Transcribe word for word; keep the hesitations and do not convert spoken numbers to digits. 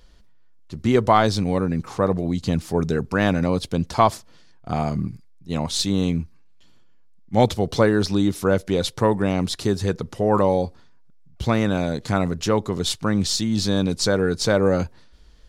to be a Bison. What an incredible weekend for their brand. I know it's been tough, um, you know, seeing multiple players leave for F B S programs, kids hit the portal, playing a kind of a joke of a spring season, et cetera, et cetera.